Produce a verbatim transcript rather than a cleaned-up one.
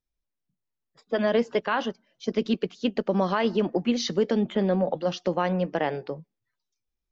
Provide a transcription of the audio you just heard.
Сценаристи кажуть, що такий підхід допомагає їм у більш витонченому облаштуванні бренду.